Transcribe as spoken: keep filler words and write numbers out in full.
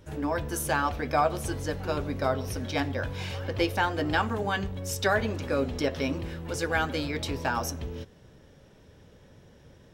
North to south, regardless of zip code, regardless of gender. But they found the number one starting to go dipping was around the year two thousand.